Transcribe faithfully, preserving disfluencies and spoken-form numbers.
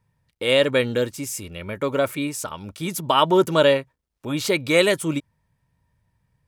ऍरबँडरची cinematography सामकीच बाबत मरे, पयशे गेले चुलीक.